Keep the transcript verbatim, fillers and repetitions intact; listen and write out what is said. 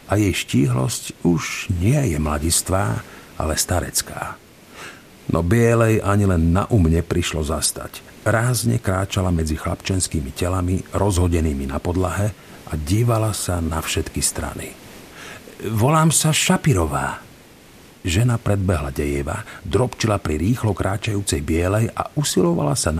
a jej štíhlosť už nie je mladistvá, ale starecká. No bielej ani len na um neprišlo zastať. Rázne kráčala medzi chlapčenskými telami, rozhodenými na podlahe a dívala sa na všetky strany. Volám sa Šapirová. Žena predbehla Dejeva, drobčila pri rýchlo kráčajúcej bielej a usilovala sa